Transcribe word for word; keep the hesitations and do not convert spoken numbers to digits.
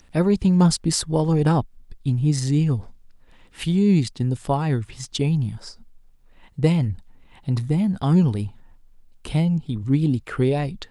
Everything must be swallowed up in his zeal, fused in the fire of his genius. Then, and then only, can he really create.